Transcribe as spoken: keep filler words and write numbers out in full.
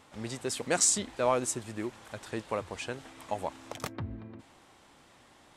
méditation. Merci d'avoir regardé cette vidéo. À très vite pour la prochaine. Au revoir.